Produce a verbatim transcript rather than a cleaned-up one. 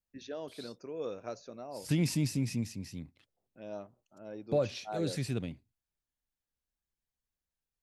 Religião que ele entrou, racional. Sim, sim, sim, sim, sim, sim. É, aí do Pode, eu esqueci também.